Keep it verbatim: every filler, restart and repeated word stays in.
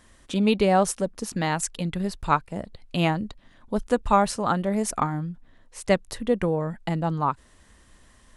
Jimmie Dale slipped his mask into his pocket and, with the parcel under his arm, stepped to the door and unlocked it.